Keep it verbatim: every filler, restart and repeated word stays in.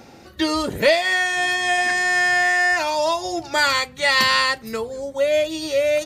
To hell, oh my God, no way.